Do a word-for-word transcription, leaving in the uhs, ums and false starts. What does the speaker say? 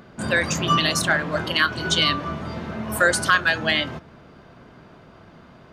Third treatment, I started working out in the gym. First time I went,